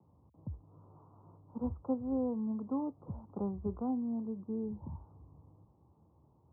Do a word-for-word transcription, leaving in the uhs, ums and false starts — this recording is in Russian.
Расскажи анекдот про сжигание людей.